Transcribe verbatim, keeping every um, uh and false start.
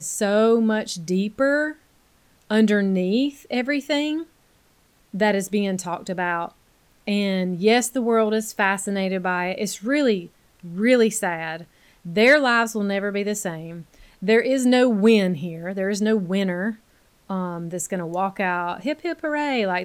so much deeper underneath everything that is being talked about. And yes, the world is fascinated by it. It's really, really sad. Their lives will never be the same. There is no win here. There is no winner um, that's going to walk out, hip, hip, hooray. Like,